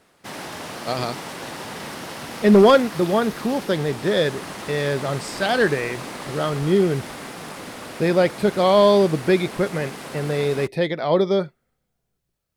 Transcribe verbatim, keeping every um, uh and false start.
Uh-huh. And the one the one cool thing they did is on Saturday around noon, they like took all of the big equipment and they they take it out of the